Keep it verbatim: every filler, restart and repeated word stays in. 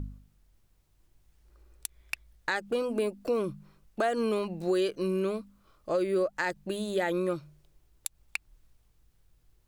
Akpinkpinkun kpe nu bue nu oyo akpi yanyo.